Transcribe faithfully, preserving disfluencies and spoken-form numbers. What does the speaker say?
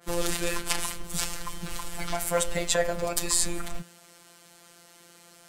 A little bit like my first paycheck I bought this suit.